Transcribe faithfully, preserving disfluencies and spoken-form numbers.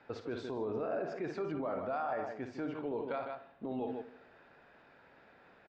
as pessoas, ah, esqueceu de guardar, esqueceu de colocar num local.